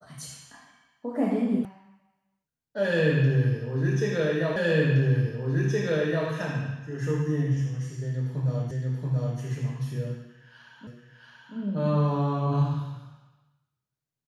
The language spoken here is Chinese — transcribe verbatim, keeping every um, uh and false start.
很奇怪，我感觉你嗯，对，我觉得这个要嗯，对，我觉得这个要看的，这个说不定什么时间就碰到间就碰到知识盲区了。嗯。呃